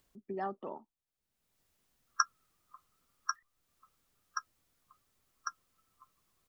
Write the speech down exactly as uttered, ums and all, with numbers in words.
比较多。